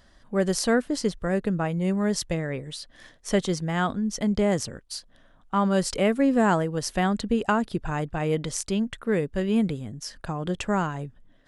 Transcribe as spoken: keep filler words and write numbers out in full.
where the surface is broken by numerous barriers, such as mountains and deserts. Almost every valley was found to be occupied by a distinct group of Indians, called a tribe.